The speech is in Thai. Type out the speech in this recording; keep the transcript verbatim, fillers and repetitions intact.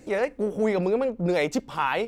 เฮ้ยกูคุยกับมึงมันเหนื่อยชิบหาย